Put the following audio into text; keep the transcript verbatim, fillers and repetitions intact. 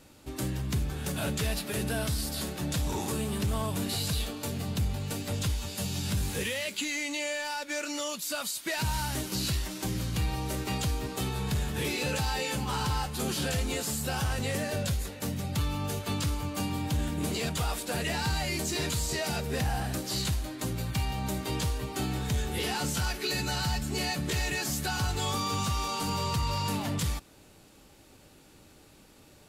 опять предаст, увы, не новость. Реки не обернутся вспять, и раем ад уже не станет. Не повторяйте все опять, я заклинать не перестану.